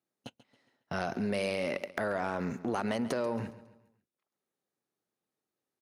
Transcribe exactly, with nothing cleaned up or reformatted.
Uh, me, or um, lamento